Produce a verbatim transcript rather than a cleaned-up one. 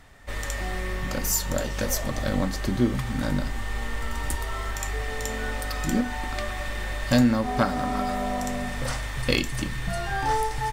That's right, that's what I wanted to do. No, no. Yep. And now Panama. eighty.